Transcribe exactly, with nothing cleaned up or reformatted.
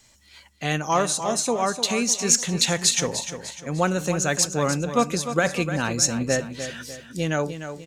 And our, also our taste is contextual. And one of the things I explore in the book is recognizing that, you know,